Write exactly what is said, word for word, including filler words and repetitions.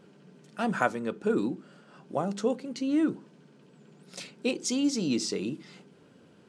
I'm having a poo while talking to you. It's easy, you see.